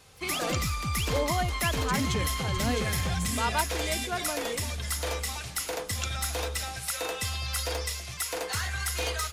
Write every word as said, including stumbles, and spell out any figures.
ओहो एक धार्मिक स्थल है बाबा तिलेश्वर मंदिर।